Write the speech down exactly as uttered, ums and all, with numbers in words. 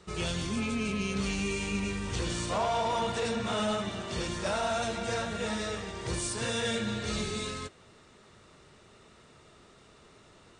که خادمم به درگه حسینی